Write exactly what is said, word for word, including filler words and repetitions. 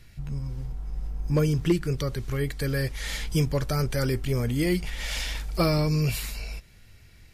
mă implic în toate proiectele importante ale primăriei.